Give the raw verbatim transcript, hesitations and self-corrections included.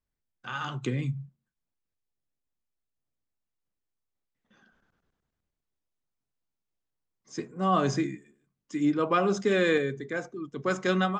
Ah, ok. Sí, no, sí, sí, lo malo es que te quedas, te puedes quedar una,